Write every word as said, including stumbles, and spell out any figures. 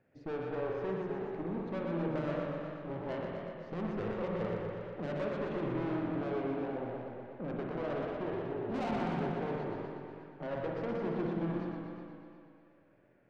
He says, well, Sensei, can you tell me about, uh-huh, Sensei, okay. Uh, that's what you do during uh, uh, the Karate Kid, yeah. The courses. Uh, but Sensei just means